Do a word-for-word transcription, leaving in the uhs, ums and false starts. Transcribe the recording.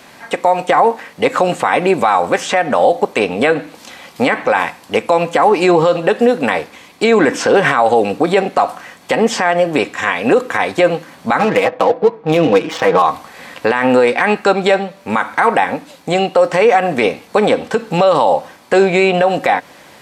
cho con cháu để không phải đi vào vết xe đổ của tiền nhân. Nhắc lại để con cháu yêu hơn đất nước này, yêu lịch sử hào hùng của dân tộc, tránh xa những việc hại nước hại dân, bắn rẽ tổ quốc như ngụy Sài Gòn. Là người ăn cơm dân, mặc áo đảng, nhưng tôi thấy anh Viện có nhận thức mơ hồ, tư duy nông cạn.